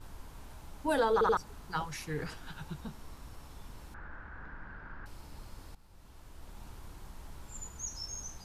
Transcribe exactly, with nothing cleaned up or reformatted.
为了老老师。